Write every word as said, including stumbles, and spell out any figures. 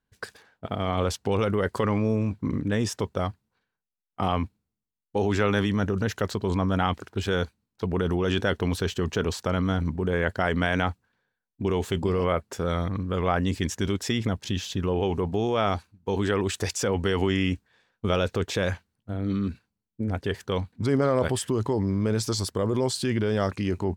ale z pohledu ekonomů nejistota. A bohužel nevíme do dneška, co to znamená, protože to bude důležité, a k tomu se ještě určitě dostaneme, bude jaká jména budou figurovat ve vládních institucích na příští dlouhou dobu a bohužel už teď se objevují veletoče um, na těchto. Zejména na postu jako ministerstva spravedlnosti, kde nějaký jako